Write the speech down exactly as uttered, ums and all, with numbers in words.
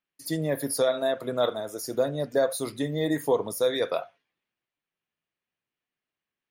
неофициальное пленарное заседание для обсуждения реформы Совета.